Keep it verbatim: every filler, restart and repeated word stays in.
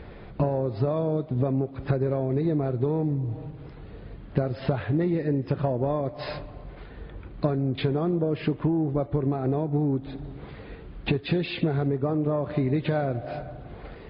آزاد و مقتدرانه مردم در صحنه انتخابات آنچنان با شکوه و پرمعنا بود که چشم همگان را خیره کرد